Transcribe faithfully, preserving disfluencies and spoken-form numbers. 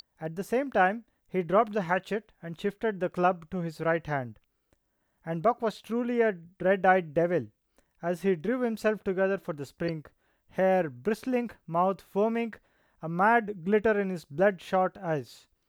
At the same time, he dropped the hatchet and shifted the club to his right hand. And Buck was truly a red-eyed devil. As he drew himself together for the spring, hair bristling, mouth foaming, a mad glitter in his bloodshot eyes.